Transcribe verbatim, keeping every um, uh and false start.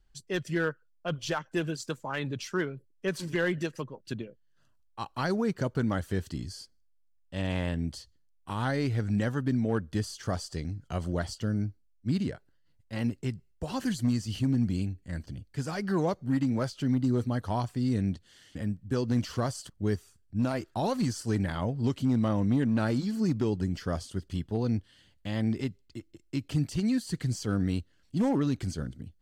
if your objective is to find the truth. It's very difficult to do. I wake up in my fifties and I have never been more distrusting of Western media. And it bothers me as a human being, Anthony, because I grew up reading Western media with my coffee and and building trust with, na- obviously now, looking in my own mirror, naively building trust with people. And and it, it, it continues to concern me. You know what really concerns me?